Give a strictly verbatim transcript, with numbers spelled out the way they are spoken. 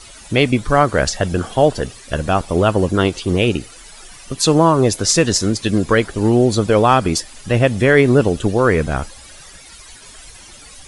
Maybe progress had been halted at about the level of nineteen eighty. But so long as the citizens didn't break the rules of their lobbies, they had very little to worry about.